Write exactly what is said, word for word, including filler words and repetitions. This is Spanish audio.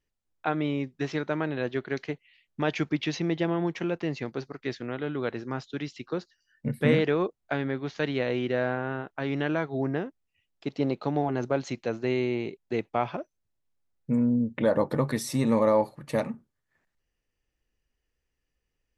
A mí, de cierta manera, yo creo que Machu Picchu sí me llama mucho la atención, pues porque es uno de los lugares más turísticos, Ujú. pero a mí me gustaría ir a... Hay una laguna que tiene como unas balsitas de, de paja. Mm, claro, creo que sí he logrado escuchar.